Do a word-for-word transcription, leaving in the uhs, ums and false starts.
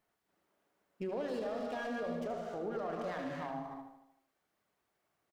如果你有一間用咗好耐嘅銀行